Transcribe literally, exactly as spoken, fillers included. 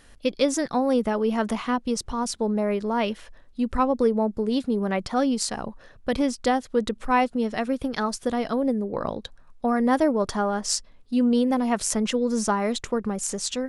It isn't only that we have the happiest possible married life, you probably won't believe me when I tell you so, but his death would deprive me of everything else that I own in the world. Or another will tell us, you mean that I have sensual desires toward my sister?